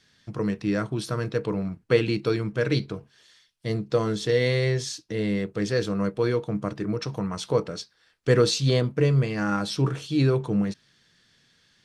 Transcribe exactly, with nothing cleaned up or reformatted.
comprometida justamente por un pelito de un perrito. Entonces, eh, pues eso, no he podido compartir mucho con mascotas, pero siempre me ha surgido como